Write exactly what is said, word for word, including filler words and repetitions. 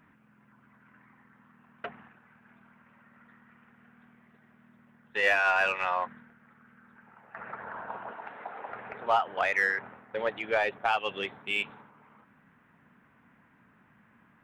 Yeah, I don't know. It's a lot lighter than what you guys probably see.